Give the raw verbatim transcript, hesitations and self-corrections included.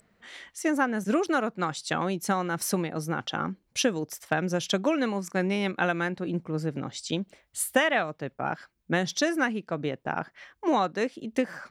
związane z różnorodnością i co ona w sumie oznacza, przywództwem ze szczególnym uwzględnieniem elementu inkluzywności, stereotypach, mężczyznach i kobietach, młodych i tych